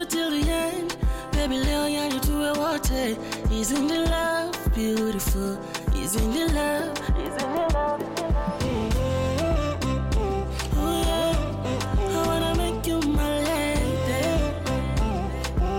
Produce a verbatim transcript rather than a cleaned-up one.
till the end. Baby, leo yani tuwe wote. Isn't the love beautiful? Isn't the love? Isn't the love? Oh yeah, I wanna make you my lady.